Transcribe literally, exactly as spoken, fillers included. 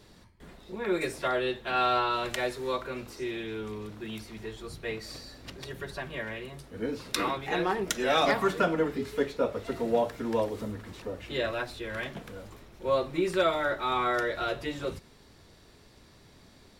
Maybe we get started. Uh, guys, welcome to the U C B Digital Space. This is your first time here, right, Ian? It is. All of you guys? And mine. Yeah. yeah. The first time when everything's fixed up. I took a walk through while it was under construction. Yeah, last year, right? Yeah. Well, these are our uh, digital